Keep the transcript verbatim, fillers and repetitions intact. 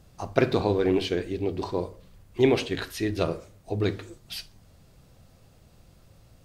A preto hovorím, že jednoducho nemôžete chcieť za oblek